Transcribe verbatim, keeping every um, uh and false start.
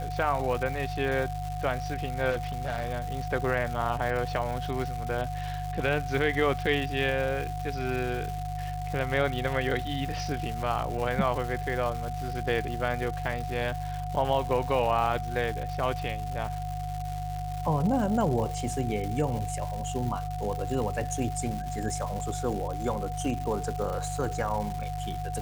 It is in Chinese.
像我的那些短视频的平台，像 Instagram 啊，还有小红书什么的，可能只会给我推一些就是可能没有你那么有意义的视频吧。我很少会被推到什么知识类的，一般就看一些猫猫狗狗啊之类的，消遣一下。哦，那那我其实也用小红书蛮多的，就是我在最近呢，其实小红书是我用的最多的这个社交媒体的这